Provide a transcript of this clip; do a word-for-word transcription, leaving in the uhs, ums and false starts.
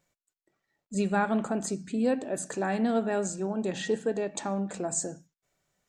Sie waren konzipiert als kleinere Version der Schiffe der Town-Klasse.